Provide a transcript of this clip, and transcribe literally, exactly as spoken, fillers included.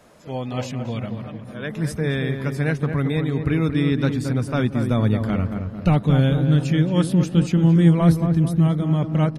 o našim gorama. Rekli ste kad se nešto promijeni u prirodi da će se nastaviti izdavanje karata. Tako je, znači osim što ćemo mi vlastitim snagama pratiti